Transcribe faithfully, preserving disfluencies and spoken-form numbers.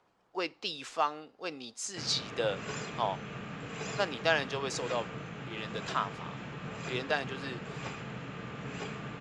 为地方、为你自己的哦，那你当然就会受到别人的挞伐，别人当然就是